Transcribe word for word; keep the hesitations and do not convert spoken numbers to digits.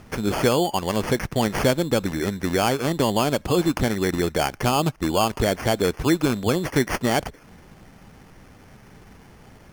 To the show on one oh six point seven W M V I and online at posey county radio dot com. The Wildcats had their three-game win streak snapped